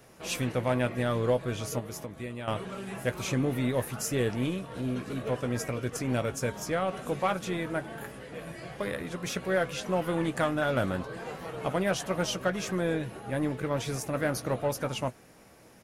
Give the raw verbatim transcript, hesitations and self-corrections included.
świętowania Dnia Europy, że są wystąpienia, jak to się mówi, oficjeli i, i potem jest tradycyjna recepcja, tylko bardziej jednak, żeby się pojawił jakiś nowy, unikalny element. A ponieważ trochę szukaliśmy, ja nie ukrywam, się zastanawiałem, skoro Polska też ma